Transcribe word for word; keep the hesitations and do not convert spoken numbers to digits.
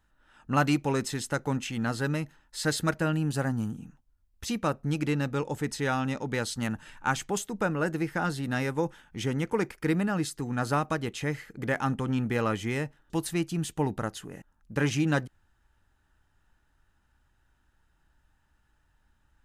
Mladý policista končí na zemi se smrtelným zraněním. Případ nikdy nebyl oficiálně objasněn, až postupem let vychází najevo, že několik kriminalistů na západě Čech, kde Antonín Běla žije, pod Světím spolupracuje. Drží nad